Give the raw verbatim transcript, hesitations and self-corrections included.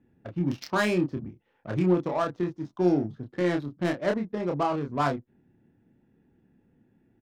Like he was trained to be. Like he went to artistic schools. His parents was parents. Everything about his life